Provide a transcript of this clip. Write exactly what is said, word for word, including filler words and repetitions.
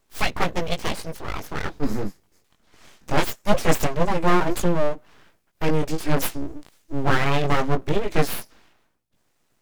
frequent mutations were as well. Mm-hmm. That's interesting. Did I go into any details why that would be? Because